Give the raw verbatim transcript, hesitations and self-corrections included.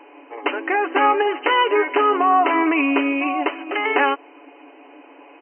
Because some mistakes come over me.